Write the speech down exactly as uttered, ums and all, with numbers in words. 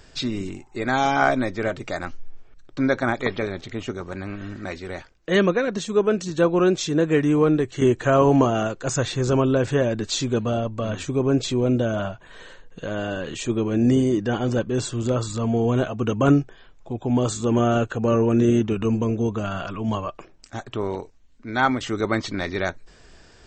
ce ina Najeriya take nan tunda kana ɗaya daga cikin shugabannin Najeriya. Eh magana ta shugabanci jagoranci na gari wanda ke kawo ma ƙasashe zaman lafiya da ci gaba ba shugabanci wanda uh, shugabanni idan an zaɓe su za su zama wani abu daban ko kuma su zama kamar wani dodon bango ga al'umma ba. To namu shugabancin Najeriya